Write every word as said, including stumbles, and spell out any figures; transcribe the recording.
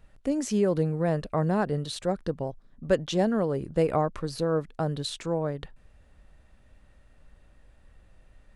Things yielding rent are not indestructible, but generally they are preserved undestroyed.